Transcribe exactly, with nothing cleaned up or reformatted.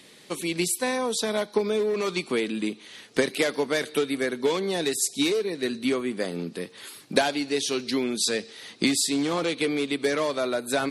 filisteo sarà come uno di quelli, perché ha coperto di vergogna le schiere del Dio vivente. Davide soggiunse: il Signore che mi liberò dalla zampa